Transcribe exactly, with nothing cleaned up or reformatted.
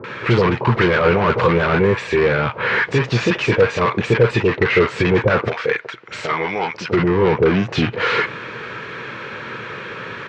Plus dans le couple, généralement, la première année, c'est... Euh, tu sais, tu sais qu'il s'est passé, un, il s'est passé quelque chose, c'est une étape, en fait. C'est un moment un petit peu nouveau dans ta vie, tu...